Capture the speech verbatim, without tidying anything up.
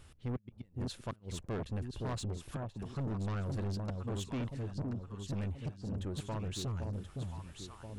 He would begin his final spurt, and if possible, fast a hundred miles at his utmost speed, and then hasten to his father's side.